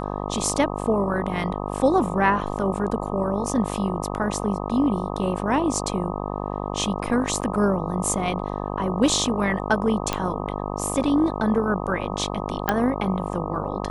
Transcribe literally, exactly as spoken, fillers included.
She stepped forward and, full of wrath over the quarrels and feuds Parsley's beauty gave rise to, she cursed the girl and said, "I wish you were an ugly toad, sitting under a bridge at the other end of the world."